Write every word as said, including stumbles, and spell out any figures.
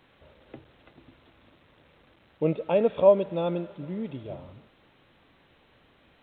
Und eine Frau mit Namen Lydia.